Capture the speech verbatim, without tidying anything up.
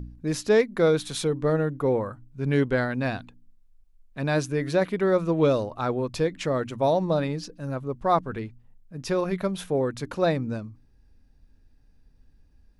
The estate goes to Sir Bernard Gore, the new baronet, and as the executor of the will I will take charge of all moneys and of the property until he comes forward to claim them.